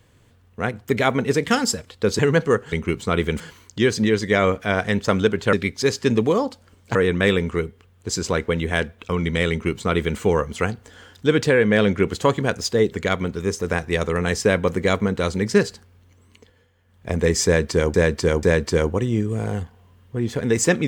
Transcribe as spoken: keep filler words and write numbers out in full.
right? The government is a concept. Does it remember groups, not even years and years ago, uh, and some libertarians exist in the world? Libertarian mailing group. This is like when you had only mailing groups, not even forums, right? Libertarian mailing group was talking about the state, the government, the this, the that, the other. And I said, but the government doesn't exist. And they said, uh, said, uh, said uh, what are you, uh, what are you talking? And they sent me